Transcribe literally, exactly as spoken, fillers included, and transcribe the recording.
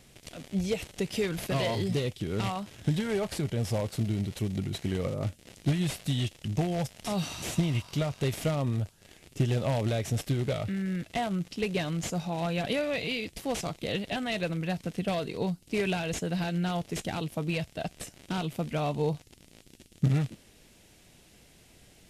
Jättekul för ja, dig. Ja, det är kul. Ja. Men du har ju också gjort en sak som du inte trodde du skulle göra. Du har ju styrt båt, oh. snirklat dig fram till en avlägsen stuga. Mm, äntligen så har jag, jag två saker. En har jag redan berättat i radio. Det är att lära sig det här nautiska alfabetet. Alfa, Bravo. Mm.